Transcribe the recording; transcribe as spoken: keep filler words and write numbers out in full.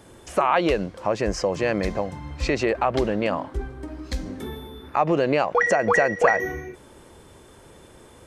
傻眼，好险手现在没痛。谢谢阿布的尿，阿布的尿赞赞赞。